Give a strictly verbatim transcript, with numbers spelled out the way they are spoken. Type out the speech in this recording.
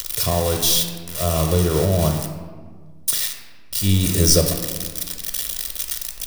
college uh, later on. He is a